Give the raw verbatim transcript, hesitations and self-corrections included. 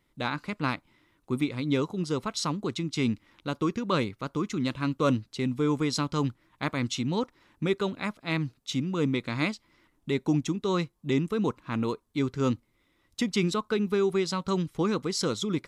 đã khép lại. Quý vị hãy nhớ khung giờ phát sóng của chương trình là tối thứ Bảy và tối Chủ nhật hàng tuần trên vê o vê Giao thông ép em chín mươi mốt, Mekong ép em chín mươi mê ga héc để cùng chúng tôi đến với một Hà Nội yêu thương. Chương trình do kênh vê o vê Giao thông phối hợp với Sở Du lịch